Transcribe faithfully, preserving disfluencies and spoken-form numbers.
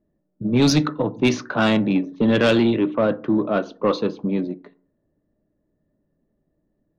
Music of this kind is generally referred to as process music.